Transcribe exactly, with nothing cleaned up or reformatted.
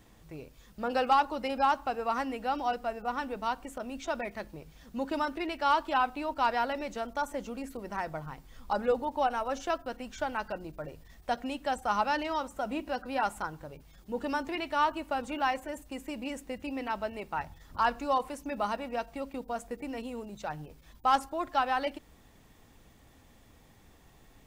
मंगलवार को देर रात परिवहन निगम और परिवहन विभाग की समीक्षा बैठक में मुख्यमंत्री ने कहा कि आरटीओ कार्यालय में जनता से जुड़ी सुविधाएं बढ़ाएं और लोगों को अनावश्यक प्रतीक्षा न करनी पड़े, तकनीक का सहारा लें और सभी प्रक्रिया आसान करें। मुख्यमंत्री ने कहा कि फर्जी लाइसेंस किसी भी स्थिति में न बनने पाए। आरटीओ ऑफिस में बाहरी व्यक्तियों की उपस्थिति नहीं होनी चाहिए। पासपोर्ट कार्यालय की